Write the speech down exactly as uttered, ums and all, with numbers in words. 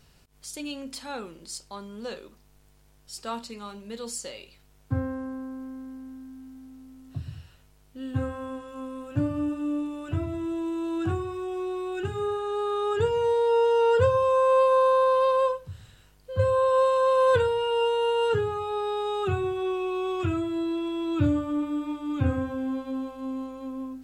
Singing tones on Lu, starting on middle C. Lu.